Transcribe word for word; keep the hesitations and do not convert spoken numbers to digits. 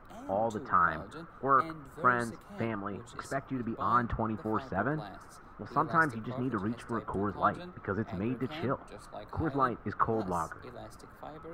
all the time. Work, friends, family expect you to be on twenty-four seven. Well, sometimes you just need to reach for a Coors Light because it's made to chill. Coors Light is cold lager.